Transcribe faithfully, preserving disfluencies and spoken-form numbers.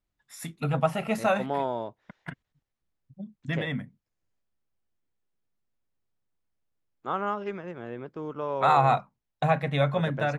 Sí, lo que pasa es que Es sabes que... como, Dime, ¿qué? dime. No, no, dime, dime, dime tú lo, Ajá, ajá, que te iba a lo que comentar